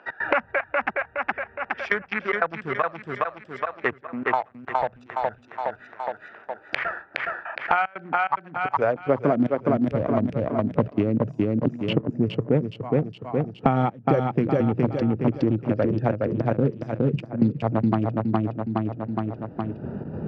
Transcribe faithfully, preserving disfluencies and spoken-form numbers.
should you be able to, able to, able to, able to, able to,